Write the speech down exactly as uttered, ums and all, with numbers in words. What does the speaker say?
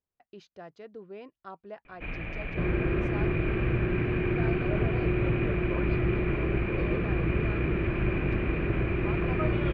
इश्टाचे धुवेन आपल्या आज्जेच्या जल्मदिसाक गीत गायलें खरें, पूण हे गायिल्ल्यान आमची ती दुखोवपाक लागली.